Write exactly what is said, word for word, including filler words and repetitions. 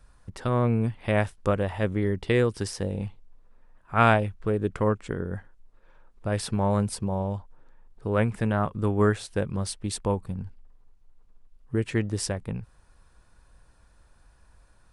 The tongue hath but a heavier tale to say. I play the torturer, by small and small, to lengthen out the worst that must be spoken. Richard the Second.